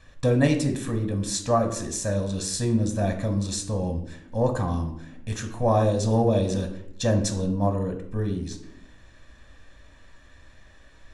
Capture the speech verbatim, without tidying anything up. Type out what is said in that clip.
Donated freedom strikes its sails as soon as there comes a storm or calm. It requires always a gentle and moderate breeze.